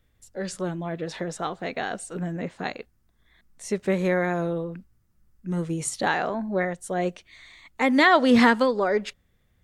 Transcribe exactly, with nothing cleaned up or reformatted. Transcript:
Ursula enlarges herself, I guess, and then they fight. Superhero movie style, where it's like, and now we have a large